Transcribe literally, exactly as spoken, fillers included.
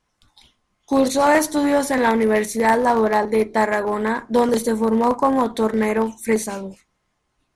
Cursó estudios en la Universidad Laboral de Tarragona, donde se formó como tornero fresador.